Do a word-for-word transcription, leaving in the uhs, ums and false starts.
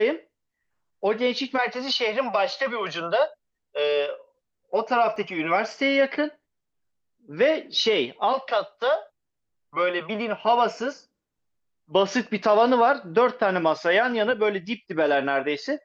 O gençlik merkezi şehrin başka bir ucunda. E, o taraftaki üniversiteye yakın. Ve şey alt katta böyle bildiğin havasız basit bir tavanı var. Dört tane masa yan yana böyle dip dibeler neredeyse.